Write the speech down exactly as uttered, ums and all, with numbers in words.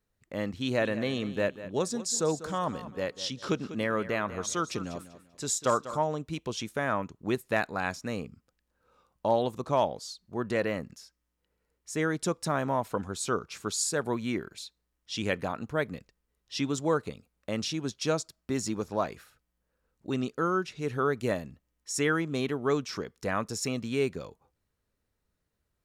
and he had a name that wasn't so common that she couldn't narrow down her search enough to start calling people she found with that last name. All of the calls were dead ends. Sari took time off from her search for several years. She had gotten pregnant, she was working, and she was just busy with life. When the urge hit her again, Sari made a road trip down to San Diego.